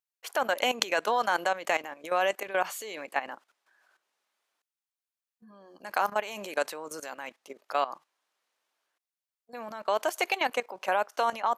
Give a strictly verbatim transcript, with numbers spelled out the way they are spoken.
人の演技がどうなんだみたいなの言われてるらしいみたいな。うん、なんかあんまり演技が上手じゃないっていうか。でもなんか私的には結構キャラクターに合っ